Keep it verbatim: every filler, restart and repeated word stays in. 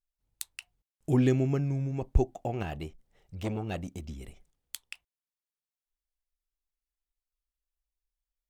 Olemo manumu ma pok ong'adi gi mong'adi e diere.